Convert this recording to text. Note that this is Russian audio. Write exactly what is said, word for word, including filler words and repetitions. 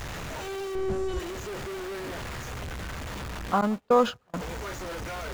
антошка